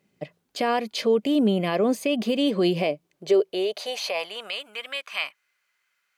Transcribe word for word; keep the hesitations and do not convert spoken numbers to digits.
चार छोटी मीनारों से घिरी हुई है, जो एक ही शैली में निर्मित हैं।